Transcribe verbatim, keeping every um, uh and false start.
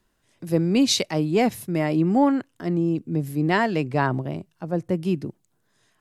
ומי שעייף מהאימון, אני מבינה לגמרי, אבל תגידו,